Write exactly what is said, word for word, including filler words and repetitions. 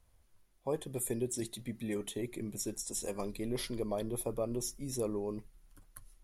Heute befindet sich die Bibliothek im Besitz des Evangelischen Gemeindeverbandes Iserlohn.